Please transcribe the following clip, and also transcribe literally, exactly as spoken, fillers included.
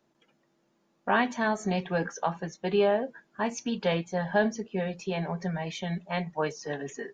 Brighthouse Networks offers video, high-speed data, home security and automation, and voice services.